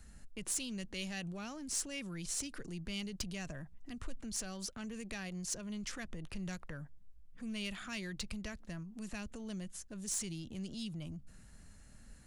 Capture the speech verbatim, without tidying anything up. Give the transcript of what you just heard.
It seemed that they had, while in slavery, secretly banded together and put themselves under the guidance of an intrepid conductor, whom they had hired to conduct them without the limits of the city in the evening.